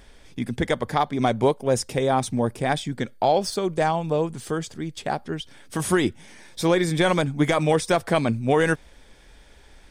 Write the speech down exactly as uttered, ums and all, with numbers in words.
You can pick up a copy of my book, Less Chaos, More Cash. You can also download the first three chapters for free. So, ladies and gentlemen, we got more stuff coming, more interviews.